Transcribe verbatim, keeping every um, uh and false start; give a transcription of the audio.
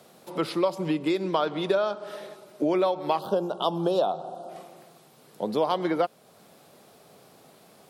beschlossen, wir gehen mal wieder Urlaub machen am Meer. Und so haben wir gesagt,